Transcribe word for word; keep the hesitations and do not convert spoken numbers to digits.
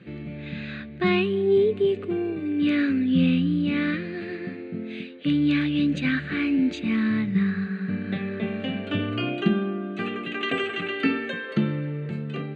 白衣的姑娘冤呀冤呀冤家喊家啦。